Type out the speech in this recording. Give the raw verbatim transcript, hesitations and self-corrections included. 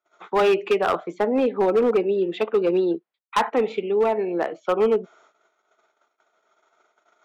white كده أو في سمني، هو لونه جميل وشكله جميل، حتى مش اللي هو ال الصالون